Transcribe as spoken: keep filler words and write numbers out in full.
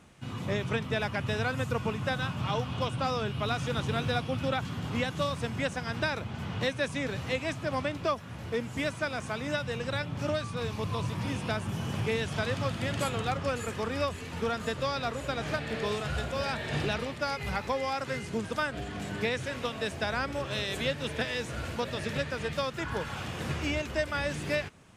eh, frente a la Catedral Metropolitana, a un costado del Palacio Nacional de la Cultura, y ya todos empiezan a andar. Es decir, en este momento empieza la salida del gran grueso de motociclistas que estaremos viendo a lo largo del recorrido durante toda la ruta del Atlántico, durante toda la ruta Jacobo Arbenz Guzmán, que es en donde estarán eh, viendo ustedes motocicletas de todo tipo. Y el tema es que